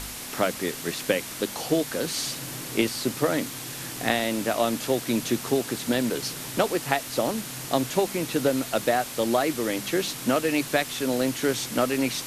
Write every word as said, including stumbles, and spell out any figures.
appropriate respect, the caucus is supreme. And I'm talking to caucus members, not with hats on. I'm talking to them about the Labor interest, not any factional interest, not any